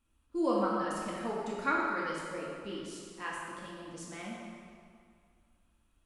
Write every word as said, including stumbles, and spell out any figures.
"Who among us can hope to conquer this great beast?" asked the king in dismay.